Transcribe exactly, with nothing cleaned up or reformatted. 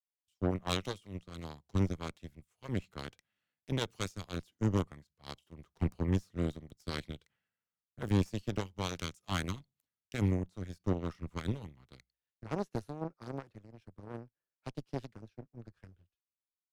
hohen Alters und seiner konservativen Frömmigkeit in der Presse als Übergangspapst und Kompromisslösung bezeichnet, erwies sich jedoch bald als einer, der Mut zur historischen Veränderung hatte. Johannes, der Sohn armer italienischer Bauern, hat die Kirche ganz schön umgekrempelt.